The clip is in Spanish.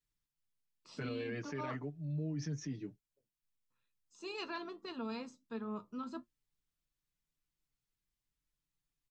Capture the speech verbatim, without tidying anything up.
pero Sí, debe ser tuvo, algo muy sencillo. sí, realmente lo es, pero no sé